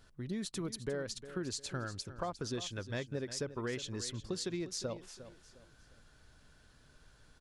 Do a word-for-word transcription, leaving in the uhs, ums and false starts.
Reduced to its barest, crudest terms, the proposition of magnetic separation is simplicity itself.